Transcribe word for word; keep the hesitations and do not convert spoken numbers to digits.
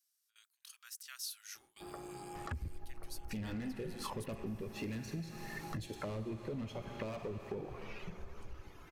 Contre Bastia se joue a quelques centaines. Finalmente J. Silencios en su estado adulto nos ha afectado por el fuego.